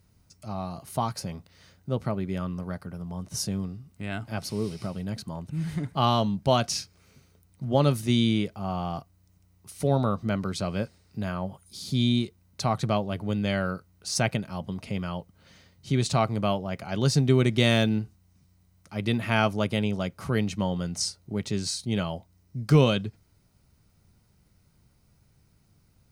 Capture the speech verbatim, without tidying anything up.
uh, Foxing. They'll probably be on the record of the month soon. Yeah. Absolutely, probably next month. um, but one of the uh, former members of it now, he talked about like when their second album came out, he was talking about like, I listened to it again. I didn't have like any like cringe moments, which is, you know, good.